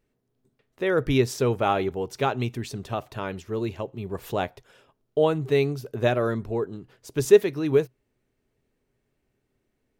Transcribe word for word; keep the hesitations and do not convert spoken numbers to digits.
Therapy is so valuable. It's gotten me through some tough times, really helped me reflect on things that are important, specifically with